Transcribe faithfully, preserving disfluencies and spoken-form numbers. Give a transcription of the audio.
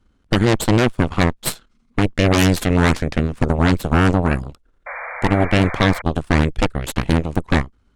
Perhaps enough of hopes might be raised in Washington for the whites of all the world, but it would be impossible to find pickers to handle the crop.